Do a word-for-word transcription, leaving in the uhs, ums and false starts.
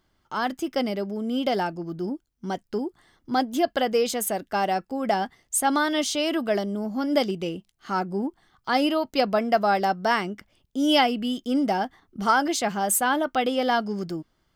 ಆರ್ಥಿಕ ನೆರವು ನೀಡಲಾಗುವುದು ಮತ್ತು ಮಧ್ಯಪ್ರದೇಶ ಸರ್ಕಾರ ಕೂಡ ಸಮಾನ ಷೇರುಗಳನ್ನು ಹೊಂದಲಿದೆ ಹಾಗೂ ಐರೋಪ್ಯ ಬಂಡವಾಳ ಬ್ಯಾಂಕ್ ಇಐಬಿ ಯಿಂದ ಭಾಗಶಃ ಸಾಲ ಪಡೆಯಲಾಗುವುದು.